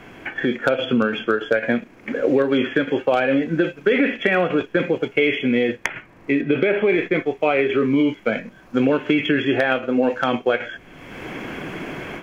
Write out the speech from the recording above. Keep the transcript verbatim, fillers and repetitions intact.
to customers for a second, where we've simplified. I mean, the biggest challenge with simplification is, is the best way to simplify is remove things. The more features you have, the more complex